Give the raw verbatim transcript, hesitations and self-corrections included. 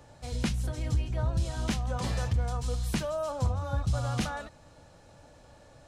So here we go, yo. Yo, that girl looks so good, but I'm not